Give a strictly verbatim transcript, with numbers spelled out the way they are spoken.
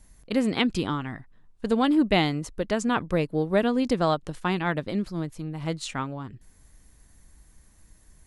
It is an empty honor, for the one who bends but does not break will readily develop the fine art of influencing the headstrong one.